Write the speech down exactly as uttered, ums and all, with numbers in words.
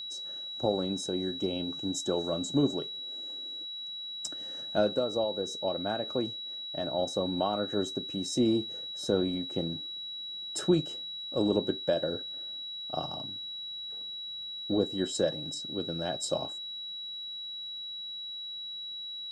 polling so your game can still run smoothly. Uh, it does all this automatically and also monitors the P C so you can tweak a little bit better um, with your settings within that software.